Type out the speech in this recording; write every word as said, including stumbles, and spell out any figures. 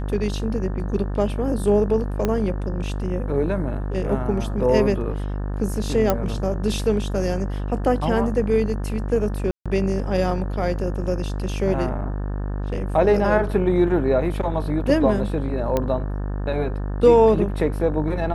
sektörü içinde de bir gruplaşma, zorbalık falan yapılmış diye Öyle mi? e, Ha, okumuştum. Evet, doğrudur. kızı şey Bilmiyordum. yapmışlar, dışlamışlar yani. Hatta kendi Ama de böyle tweetler atıyor. Beni ayağımı kaydırdılar işte şöyle ha. şey falan Aleyna her oldu. türlü yürür ya. Hiç olmazsa Değil YouTube'la mi? anlaşır yine oradan. Evet, bir Doğru. klip çekse bugün en